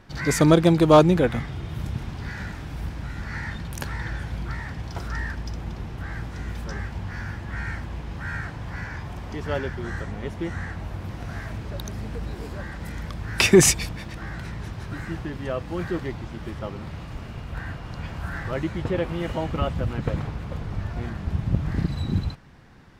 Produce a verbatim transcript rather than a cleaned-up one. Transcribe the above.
तो summer camp के बाद नहीं काटा? इस वाले पे भी करना है, इस पे किसी किसी पे भी आप पहुंचोगे, किसी पे हिसाब में गाड़ी पीछे रखनी है, पाँव क्रॉस करना है पहले।